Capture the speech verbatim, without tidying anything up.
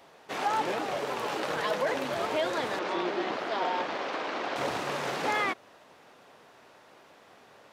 Uh, we're killing them on this. Uh,